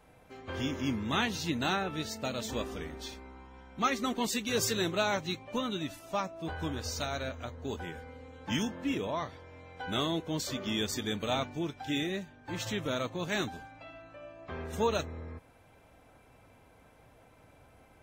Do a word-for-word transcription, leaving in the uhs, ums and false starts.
que imaginava estar à sua frente, mas não conseguia se lembrar de quando de fato começara a correr. E o pior, não conseguia se lembrar por que estivera correndo. Fora